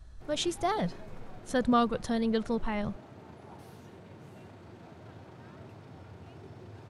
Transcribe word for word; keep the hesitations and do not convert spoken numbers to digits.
But she's dead, said Margaret, turning a little pale.